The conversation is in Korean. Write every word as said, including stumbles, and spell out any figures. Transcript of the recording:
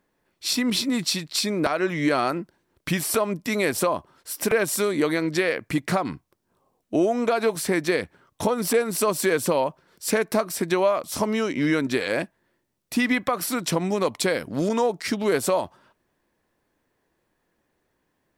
심신이 지친 나를 위한 빗썸띵에서 스트레스 영양제 비캄, 온가족 세제 컨센서스에서 세탁세제와 섬유유연제, 티비박스 전문업체 우노큐브에서